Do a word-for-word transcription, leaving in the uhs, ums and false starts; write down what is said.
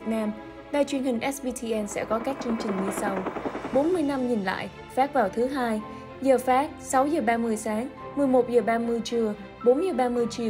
Việt Nam, đài truyền hình ét bê tê en sẽ có các chương trình như sau. bốn mươi năm nhìn lại, phát vào thứ hai. Giờ phát sáu giờ ba mươi sáng, mười một giờ ba mươi trưa, bốn giờ ba mươi chiều.